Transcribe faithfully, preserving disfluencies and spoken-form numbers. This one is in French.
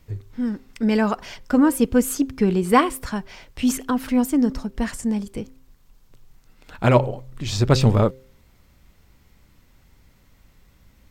Mmh. Mais alors, comment c'est possible que les astres puissent influencer notre personnalité ? Alors, je ne sais pas si on va